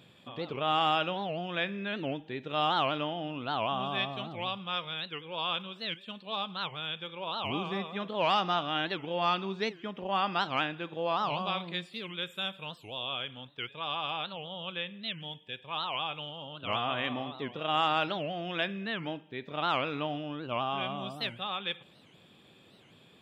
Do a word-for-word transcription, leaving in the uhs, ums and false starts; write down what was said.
Tétralon, laine, non, tétralon, là. Nous étions trois marins de Groix, nous étions trois marins de Groix. Nous étions trois marins de Groix, nous étions trois marins de Groix. Embarqués sur le Saint-François, et mon tétralon, laine, mon tétralon, là. Et mon tétralon, laine, mon tétralon, là. Le mousse est à l'épreuve.